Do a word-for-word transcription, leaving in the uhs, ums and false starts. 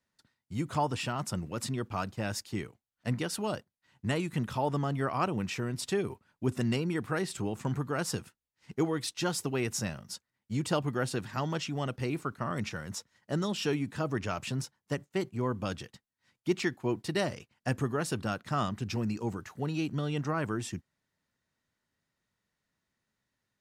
You call the shots on what's in your podcast queue. And guess what? Now you can call them on your auto insurance too with the Name Your Price tool from Progressive. It works just the way it sounds. You tell Progressive how much you want to pay for car insurance, and they'll show you coverage options that fit your budget. Get your quote today at Progressive dot com to join the over twenty-eight million drivers who...